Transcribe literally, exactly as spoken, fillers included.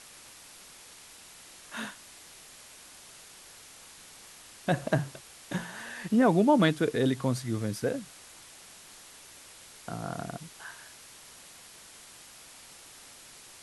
Em algum momento ele conseguiu vencer? Ah,